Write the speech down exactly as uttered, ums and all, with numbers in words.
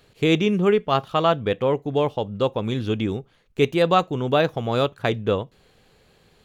সেইদিন ধৰি পাঠশালাত বেতৰ কোবৰ শব্দ কমিল যদিও কেতিয়াবা কোনোবাই সময়ত খাদ্য